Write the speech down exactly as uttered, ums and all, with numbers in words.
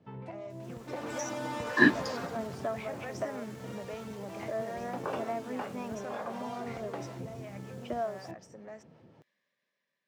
and everything, and just